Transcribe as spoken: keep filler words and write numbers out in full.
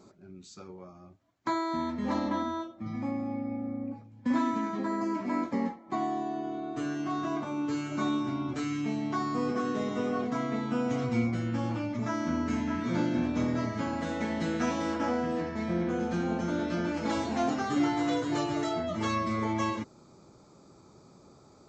And so, uh,